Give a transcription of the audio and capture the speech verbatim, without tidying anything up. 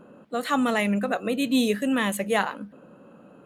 แล้วทำอะไรมันก็แบบไม่ได้ดีขึ้นมาสักอย่าง